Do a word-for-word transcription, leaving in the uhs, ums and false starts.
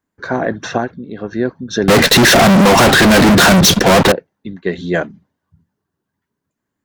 Antipsychotika entfalten ihre Wirkung selektiv am Noradrenalin-Transporter im Gehirn.